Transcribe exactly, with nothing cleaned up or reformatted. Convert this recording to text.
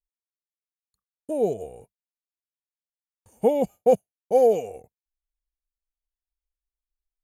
Ho! Ho, ho, ho!